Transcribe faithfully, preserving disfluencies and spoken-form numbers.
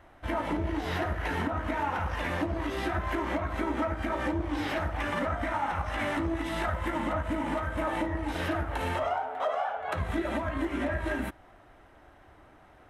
Wir wollen die Hände.